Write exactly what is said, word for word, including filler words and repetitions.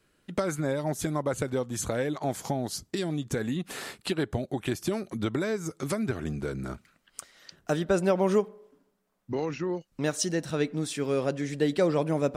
Pazner, ancien ambassadeur d'Israël en France et en Italie, qui répond aux questions de Blaise van der Linden. Avi Pazner, bonjour. Bonjour. Merci d'être avec nous sur Radio Judaïka. Aujourd'hui, on va